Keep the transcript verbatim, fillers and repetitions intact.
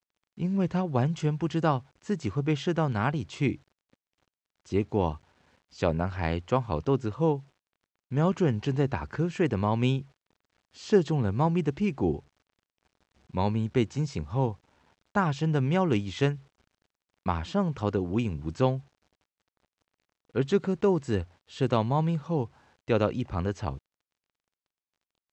因为他完全不知道自己会被射到哪里去。结果，小男孩装好豆子后，瞄准正在打瞌睡的猫咪，射中了猫咪的屁股。猫咪被惊醒后，大声的喵了一声，马上逃得无影无踪。而这颗豆子射到猫咪后，掉到一旁的草。